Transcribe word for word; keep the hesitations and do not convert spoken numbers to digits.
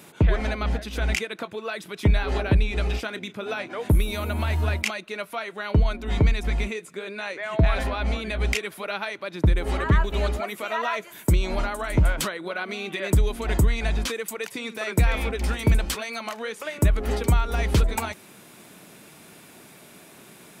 Women in my picture trying to get a couple likes, but you're not what I need, I'm just trying to be polite. Nope. Me on the mic like Mike in a fight, round one, three minutes, making hits, good night. That's why me never did it for the hype, I just did it for the people doing twenty-five to life. Mean what I write, uh, right what I mean, didn't do it for the green, I just did it for the team. Thank God for the dream and the bling on my wrist. Never picture my life looking like